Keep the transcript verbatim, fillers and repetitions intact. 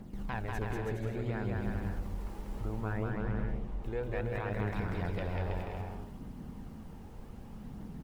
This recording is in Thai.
อ่านในส่วนที่เป็นตัวอย่างรู้ไหมเรื่องนั้นกลายเป็นข่าวใหญ่แล้ว